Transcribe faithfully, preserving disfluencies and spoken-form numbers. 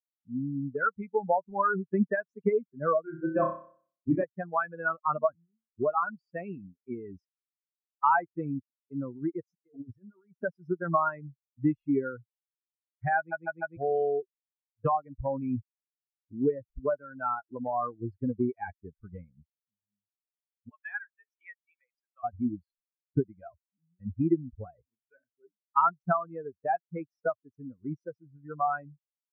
There are people in Baltimore who think that's the case, and there are others that don't. We've had Ken Wyman on, on a button. What I'm saying is, I think in the re- it was in the recesses of their mind this year, having, having, having a whole dog and pony with whether or not Lamar was going to be active for games. What matters is he had teammates who thought he was good to go, and he didn't play. Exactly. I'm telling you that that takes stuff that's in the recesses of your mind